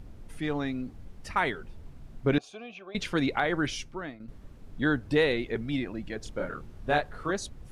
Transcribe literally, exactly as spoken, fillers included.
feeling tired. But as soon as you reach for the Irish Spring, your day immediately gets better. That crisp